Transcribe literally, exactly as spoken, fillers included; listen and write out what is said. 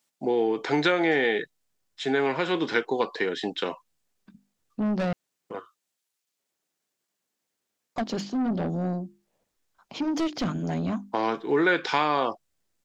뭐, 당장에 진행을 하셔도 될 것 같아요, 진짜. 근데 아, 까지 쓰면 너무 힘들지 않나요? 아, 원래 다